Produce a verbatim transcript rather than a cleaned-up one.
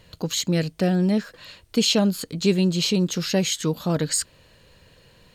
śmiertelnych, tysiąc dziewięćdziesięciu sześciu chorych